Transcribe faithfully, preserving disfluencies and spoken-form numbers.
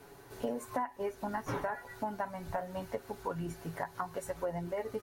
Esta es una ciudad fundamentalmente futbolística, aunque se pueden ver